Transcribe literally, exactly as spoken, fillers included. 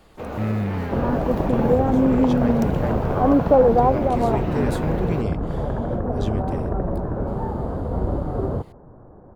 じゃないといけないなって気づいて、その時に初めて